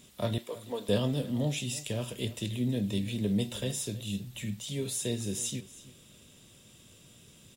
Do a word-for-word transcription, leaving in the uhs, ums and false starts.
À l'époque moderne, Montgiscard était l'une des villes maîtresses du, du diocèse civil.